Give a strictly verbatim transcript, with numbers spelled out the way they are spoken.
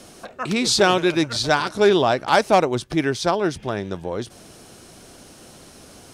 He sounded exactly like, I thought it was Peter Sellers playing the voice.